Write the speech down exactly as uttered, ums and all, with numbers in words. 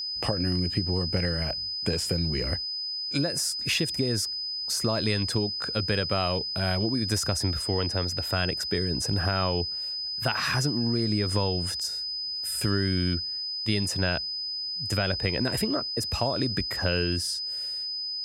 partnering with people who are better at this than we are. Let's shift gears slightly and talk a bit about uh, what we were discussing before in terms of the fan experience and how that hasn't really evolved through the internet developing. And I think that is partly because